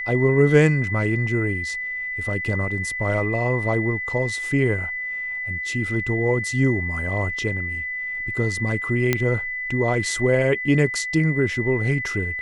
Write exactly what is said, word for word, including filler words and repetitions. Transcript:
I will revenge my injuries. If I cannot inspire love, I will cause fear, and chiefly towards you, my arch-enemy, because, my Creator, do I swear inextinguishable hatred.